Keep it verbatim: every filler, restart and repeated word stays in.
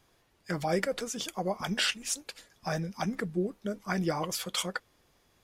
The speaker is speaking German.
Er weigerte sich aber anschließend, einen angebotenen Einjahresvertrag